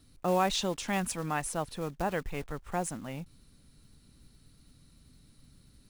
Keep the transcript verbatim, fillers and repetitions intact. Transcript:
Oh, I shall transfer myself to a better paper presently.